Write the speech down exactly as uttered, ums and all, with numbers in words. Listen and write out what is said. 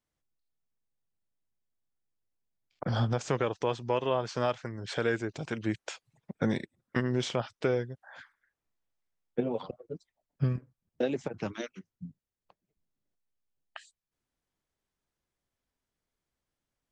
أنا نفسي ما جربتهاش بره علشان عارف ان مش هلاقي زي بتاعت البيت يعني. مش محتاج. حلوة خالص. مم. مختلفة تماما.